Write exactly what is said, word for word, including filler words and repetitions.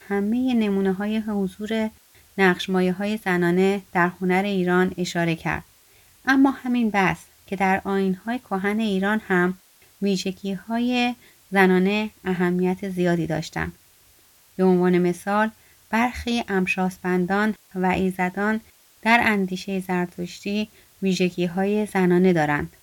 همه نمونه های حضور نقش‌مایه های زنانه در هنر ایران اشاره کرد. اما همین بس که در آیین‌های کهن ایران هم ویژگی‌های زنانه اهمیت زیادی داشتند. به عنوان مثال برخی امشاسپندان و ایزدان در اندیشه زرتشتی ویژگی‌های زنانه دارند.